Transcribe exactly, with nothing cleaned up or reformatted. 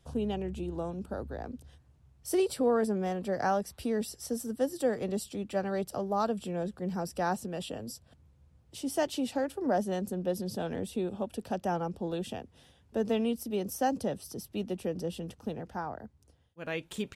Clean Energy Loan Program. City Tourism Manager Alex Pierce says the visitor industry generates a lot of Juneau's greenhouse gas emissions. She said she's heard from residents and business owners who hope to cut down on pollution, but there needs to be incentives to speed the transition to cleaner power. What I keep